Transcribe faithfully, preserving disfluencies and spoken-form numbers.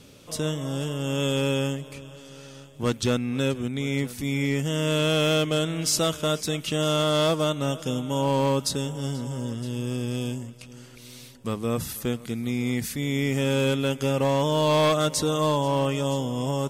وجنبني فيها من سخطك ونقماتك ووفقني فيها لقراءة آياتك